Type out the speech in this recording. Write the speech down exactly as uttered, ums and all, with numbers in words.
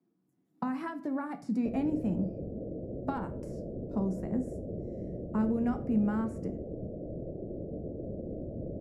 I have the right to do anything, but, Paul says, I will not be mastered.